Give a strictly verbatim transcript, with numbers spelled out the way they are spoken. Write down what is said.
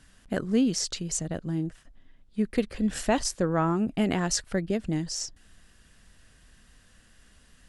"At least," he said at length, "you could confess the wrong and ask forgiveness."